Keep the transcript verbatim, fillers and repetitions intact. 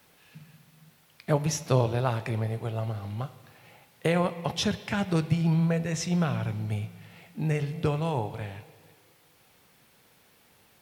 E ho visto le lacrime di quella mamma e ho, ho cercato di immedesimarmi nel dolore